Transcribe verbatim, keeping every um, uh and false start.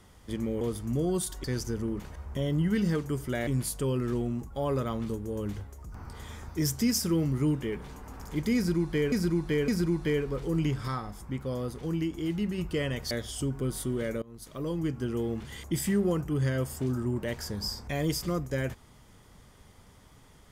mode was most access the root, and you will have to flash install ROM all around the world. Is this ROM rooted? It is rooted, is rooted, is rooted, but only half, because only A D B can access Super S U add-ons along with the ROM if you want to have full root access, and it's not that